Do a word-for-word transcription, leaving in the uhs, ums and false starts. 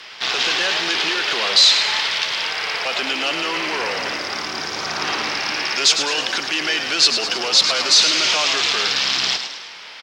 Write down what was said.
that the dead live near to us, but in an unknown world. This world could be made visible to us by the cinematographer,